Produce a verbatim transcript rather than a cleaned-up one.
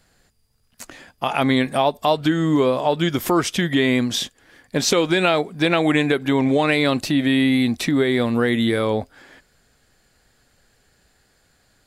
I mean, I'll I'll do uh, I'll do the first two games, and so then I then I would end up doing one A on T V and two A on radio.